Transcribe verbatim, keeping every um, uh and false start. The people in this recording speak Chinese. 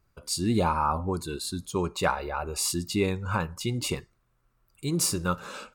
植牙或者是做假牙的时间和金钱。因此呢，